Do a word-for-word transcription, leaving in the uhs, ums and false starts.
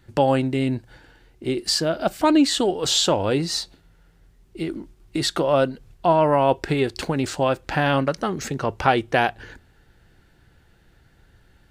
binding. It's a, a funny sort of size. It, it's got an R R P of twenty-five pounds. I don't think I paid that.